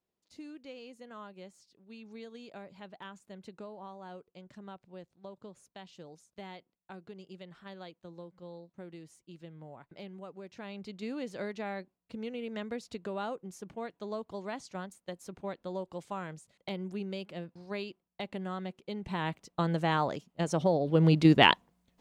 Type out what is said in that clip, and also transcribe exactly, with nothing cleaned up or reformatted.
two days in August, we really are, have asked them to go all out and come up with local specials that are going to even highlight the local produce even more. And what we're trying to do is urge our community members to go out and support the local restaurants that support the local farms. And we make a great economic impact on the valley as a whole when we do that.